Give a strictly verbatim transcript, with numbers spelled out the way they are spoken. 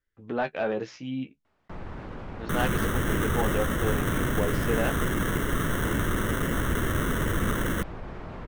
Black, a ver si no es nada que se confunde con otro actor. ¿Cuál será?